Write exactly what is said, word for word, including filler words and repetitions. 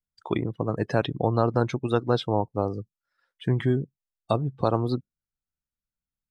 Bitcoin falan, Ethereum. Onlardan çok uzaklaşmamak lazım. Çünkü abi paramızı